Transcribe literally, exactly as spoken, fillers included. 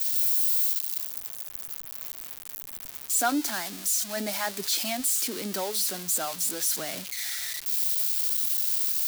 Sometimes, when they had the chance to indulge themselves this way,